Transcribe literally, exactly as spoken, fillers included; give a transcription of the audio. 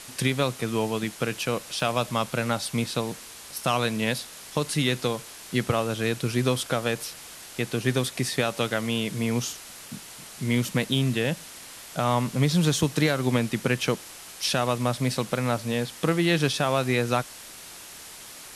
tri veľké dôvody, prečo šabat má pre nás smysel stále dnes. Hoci je to, je pravda, že je to židovská vec, je to židovský sviatok a my, my, už, my už sme inde. Um, myslím, že sú tri argumenty, prečo šabat má smysel pre nás dnes. Prvý je, že šabat je zák-